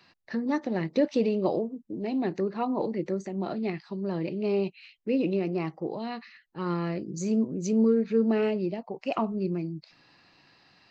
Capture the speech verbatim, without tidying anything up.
Thứ nhất là trước khi đi ngủ, nếu mà tôi khó ngủ thì tôi sẽ mở nhạc không lời để nghe. Ví dụ như là nhạc của, ờ, Jim Jimmy Rima gì đó, của cái ông gì mà